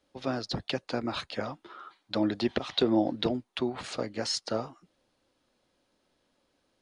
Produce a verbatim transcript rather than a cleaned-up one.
Province de Catamarca dans le département d'Antofagasta.